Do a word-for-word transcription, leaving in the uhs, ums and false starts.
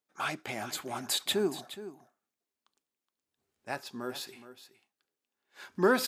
My pants once too. That's mercy. Mercy